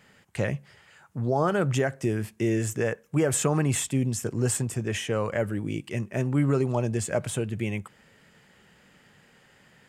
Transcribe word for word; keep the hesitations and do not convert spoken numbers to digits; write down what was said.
Okay. One objective is that we have so many students that listen to this show every week, and, and we really wanted this episode to be an